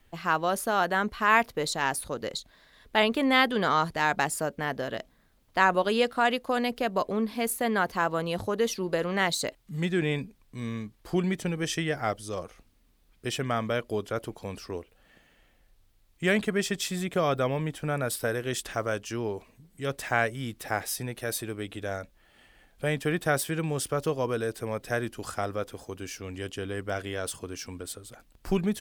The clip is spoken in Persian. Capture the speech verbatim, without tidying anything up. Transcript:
حواس آدم پرت بشه از خودش، برای اینکه ندونه آه در بساط نداره. در واقع یه کاری کنه که با اون حس ناتوانی خودش روبرو نشه. میدونین پول میتونه بشه یه ابزار، بشه منبع قدرت و کنترل، یا اینکه بشه چیزی که آدما میتونن از طریقش توجه یا تایید تحسین کسی رو بگیرن و اینطوری تصویر مثبت و قابل اعتمادتری تو خلوت خودشون یا جلوی بقیه از خودشون بسازن. پول میتونه